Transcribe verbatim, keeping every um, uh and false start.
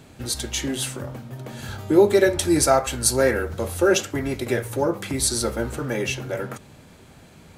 to choose from. We will get into these options later, but first we need to get four pieces of information that are